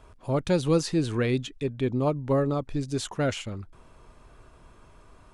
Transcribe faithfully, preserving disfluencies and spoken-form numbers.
Hot as was his rage, it did not burn up his discretion.